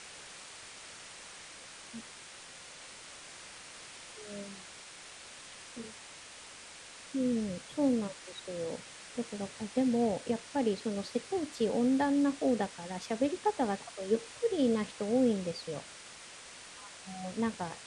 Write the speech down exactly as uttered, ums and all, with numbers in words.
うん、そうなんですよ。だから、あ、でも、やっぱりその瀬戸内温暖な方だから、喋り方が多分ゆっくりな人多いんですよ。あのなんか、